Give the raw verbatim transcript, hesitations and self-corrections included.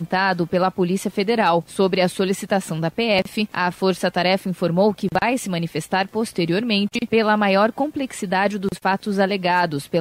pela Polícia Federal. Sobre a solicitação da P F, a Força-Tarefa informou que vai se manifestar posteriormente pela maior complexidade dos fatos alegados pela